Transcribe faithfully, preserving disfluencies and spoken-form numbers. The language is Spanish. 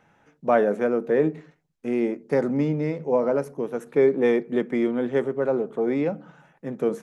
váyase al hotel, eh, termine o haga las cosas que le, le pide uno el jefe para el otro día. Entonces,